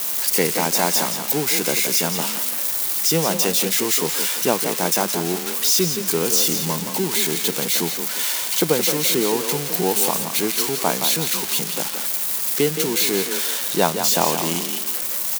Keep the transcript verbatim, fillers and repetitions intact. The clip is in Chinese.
给大家讲故事的时间了。今晚建勋叔叔要给大家读《性格启蒙故事》这本书。这本书是由中国纺织出版社出品的，编著是杨小黎。